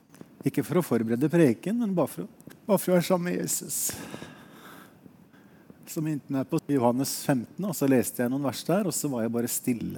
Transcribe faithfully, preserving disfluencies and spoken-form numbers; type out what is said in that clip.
Ikke for å forberede preken, men bare for å, bare for å være sammen med Jesus. Så minte meg på Johannes femten, og så leste jeg noen vers der, og så var jeg bare stille.